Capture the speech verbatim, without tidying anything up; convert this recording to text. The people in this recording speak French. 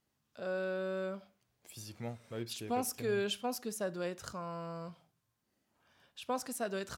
Euh... Physiquement, bah oui, parce je pense que je pense que ça doit être un. Je pense que ça doit être